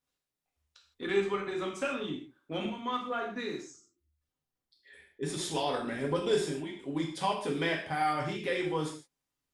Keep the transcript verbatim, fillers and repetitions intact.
It is what it is. I'm telling you, one more month like this. It's a slaughter, man. But listen, we we talked to Matt Powell. He gave us